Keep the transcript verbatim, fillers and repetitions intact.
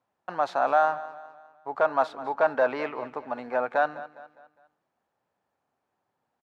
masalah bukan mas, bukan dalil untuk meninggalkan